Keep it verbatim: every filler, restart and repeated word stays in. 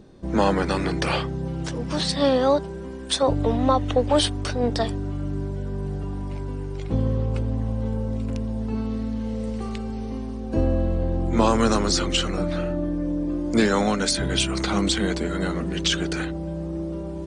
마음에 남는다. 누구세요? 저 엄마 보고 싶은데. 마음에 남은 상처는 네 영혼의 세계죠. 다음 생에도 영향을 미치게 돼.